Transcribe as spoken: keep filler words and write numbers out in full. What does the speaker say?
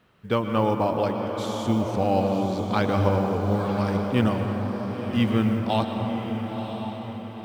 don't know about like Sioux Falls, Idaho, or like, you know, even Austin.